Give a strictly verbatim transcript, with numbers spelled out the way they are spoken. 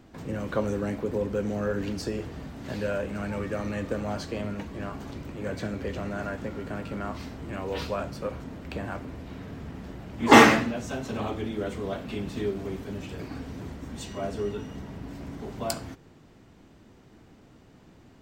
you know, come to the rink with a little bit more urgency. And, uh, you know, I know we dominated them last game, and, you know, you got to turn the page on that, and I think we kind of came out, you know, a little flat, so it can't happen. You said in that sense, I know how good you guys were like game two and the way you finished it. Were you surprised, or was it a little flat?